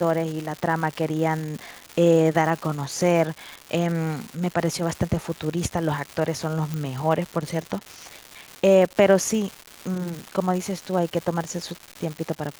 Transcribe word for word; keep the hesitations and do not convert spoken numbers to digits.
actores y la trama querían eh, dar a conocer. Eh, me pareció bastante futurista, los actores son los mejores, por cierto. Eh, pero sí, mm, como dices tú, hay que tomarse su tiempito para